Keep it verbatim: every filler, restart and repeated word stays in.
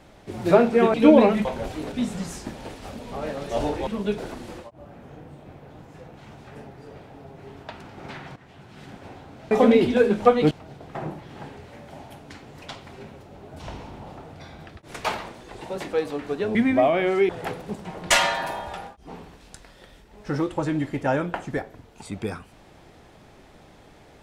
vingt et un tours, hein. Piste dix. Bravo. Tour de... Le premier kilo, le premier kilo. Je sais pas s'il fallait sur le podium. Oui, oui, oui. Bah, oui, oui, oui. Jojo, troisième du critérium, super. Super.